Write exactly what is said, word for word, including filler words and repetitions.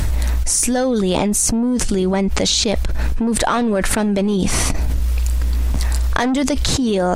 Slowly and smoothly went the ship, moved onward from beneath. Under the keel